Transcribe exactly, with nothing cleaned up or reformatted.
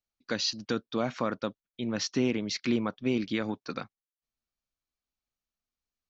üksikasjade tõttu ähvardab investeerimiskliimat veelgi jahutada.